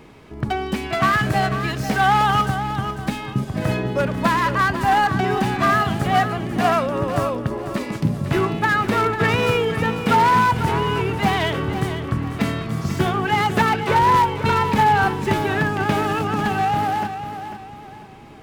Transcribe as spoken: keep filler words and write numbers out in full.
I love you so, but why I love you, I'll never know. You found a reason for leaving soon as I gave my love to you.